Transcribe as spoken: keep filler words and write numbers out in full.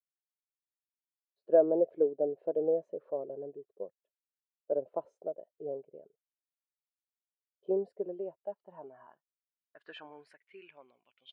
Strömmen i floden förde med sig sjalen en bit bort, så den fastnade i en gren. Kim skulle leta efter henne här, eftersom hon sagt till honom vart hon